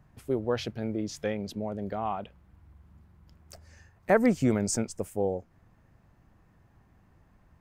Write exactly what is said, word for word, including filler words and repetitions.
if we're worshiping these things more than God. Every human since the fall